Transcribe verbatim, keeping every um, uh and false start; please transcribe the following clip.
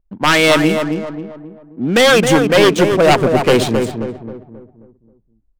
Miami, major, major playoff implications.